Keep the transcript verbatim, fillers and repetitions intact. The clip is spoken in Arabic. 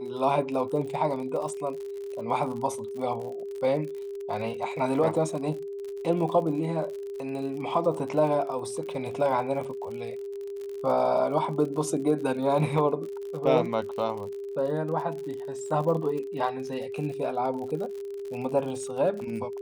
الواحد لو كان في حاجة من دي أصلًا كان الواحد اتبسط بيها و فاهم، يعني إحنا دلوقتي فاهمك. مثلًا إيه، إيه المقابل ليها إن المحاضرة تتلغى أو السكشن يتلغى عندنا في الكلية، فالواحد بيتبسط جدًا يعني برضه أنت فاهم، فاهمك، فاهمك. فهي الواحد بيحسّها برضه إيه، يعني زي أكِن في ألعاب وكده والمدرس غاب إمم. ف